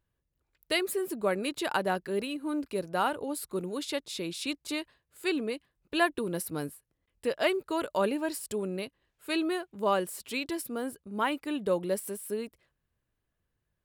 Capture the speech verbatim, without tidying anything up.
تٔمۍ سٕنٛزِ گۄڈنِچہِ اداکٲری ہُنٛد کِردار اوس کُنوُہ شیٚتھ شیٚیہِ شیٖتھ چہِ فِلمہِ پلاٹوٗنس منٛز، تہٕ أمۍ کوٚر اۄلِوَر سٕٹون نہِ فِلمہِ وال سٕٹریٖٹس منٛز مایکل ڈوگلَسس سۭتۍ۔